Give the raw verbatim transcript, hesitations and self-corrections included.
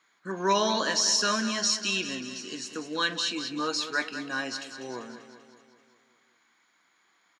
Her role as Sonia Stevens is the one she's most recognized for.